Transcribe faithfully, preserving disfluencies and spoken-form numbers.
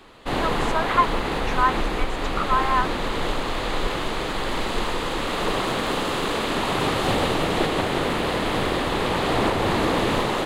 He looked so happy that he tried his best to cry out.